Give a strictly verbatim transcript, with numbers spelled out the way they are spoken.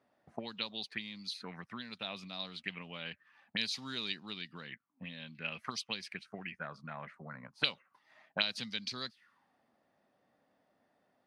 four doubles teams, over three hundred thousand dollars given away. I mean, it's really, really great. And uh, first place gets forty thousand dollars for winning it. So uh, it's in Ventura.